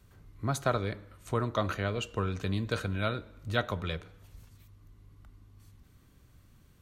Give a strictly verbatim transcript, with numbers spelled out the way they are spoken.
Más tarde fueron canjeados por el teniente general Yakovlev.